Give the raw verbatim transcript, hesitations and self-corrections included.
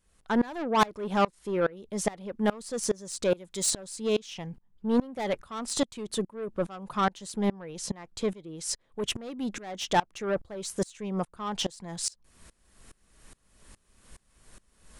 Another widely held theory is that hypnosis is a state of dissociation, meaning that it constitutes a group of unconscious memories and activities which may be dredged up to replace the stream of consciousness.